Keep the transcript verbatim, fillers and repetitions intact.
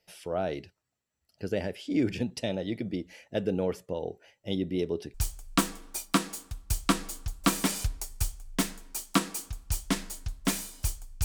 afraid because they have huge antennae. You could be at the North Pole and you'd be able to.